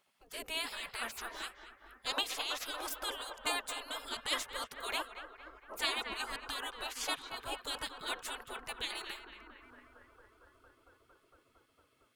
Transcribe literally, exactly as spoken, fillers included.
পথে দিয়ে হাঁটার সময় আমি সেই সমস্ত লোকদের জন্য হতাশ বোধ করি যারা বৃহত্তর বিশ্বের অভিজ্ঞতা অর্জন করতে পারে না।